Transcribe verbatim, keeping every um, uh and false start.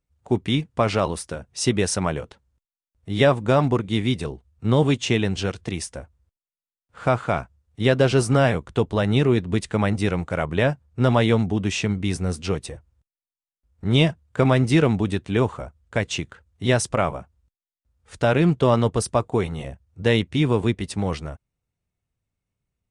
Купи, пожалуйста, себе самолет. Я в Гамбурге видел новый Челленджер триста. Ха-ха, я даже знаю, кто планирует быть командиром корабля на моем будущем бизнес-джоте. Не, командиром будет Леха, качик, я справа. Вторым то оно поспокойнее, да и пиво выпить можно.